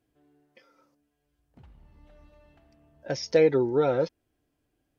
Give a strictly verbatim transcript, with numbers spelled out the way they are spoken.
A state of rest